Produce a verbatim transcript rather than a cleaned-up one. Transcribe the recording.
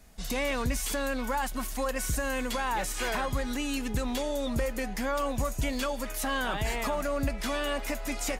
Down, the sunrise before the sunrise. Yes, I relieve the moon, baby girl, I'm working overtime. Cold on the grind, cut the check